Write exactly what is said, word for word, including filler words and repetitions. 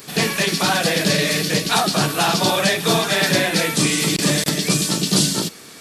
Imparerete a far l'amore come le regine.